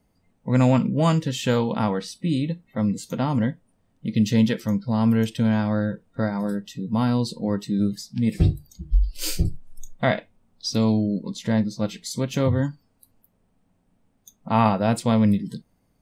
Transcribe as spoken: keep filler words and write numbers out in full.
We're going to want one to show our speed from the speedometer. You can change it from kilometers to an hour per hour to miles or to meters. Alright, so let's drag this electric switch over. Ah, that's why we needed the